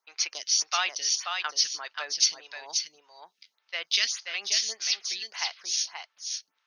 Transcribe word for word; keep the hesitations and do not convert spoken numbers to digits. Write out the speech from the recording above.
to get spiders, to get spiders out of my boat, out of my anymore. boat anymore. They're just They're maintenance, just maintenance free pets. Free pets.